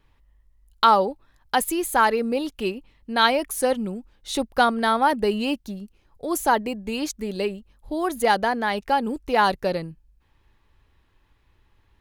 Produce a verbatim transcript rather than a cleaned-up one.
ਆਓ, ਅਸੀਂ ਸਾਰੇ ਮਿਲ ਕੇ ਨਾਇਕ ਸਰ ਨੂੰ ਸ਼ੁਭਕਾਮਨਾਵਾਂ ਦਈਏ ਕਿ ਉਹ ਸਾਡੇ ਦੇਸ਼ ਦੇ ਲਈ ਹੋਰ ਜ਼ਿਆਦਾ ਨਾਇਕਾਂ ਨੂੰ ਤਿਆਰ ਕਰਨ।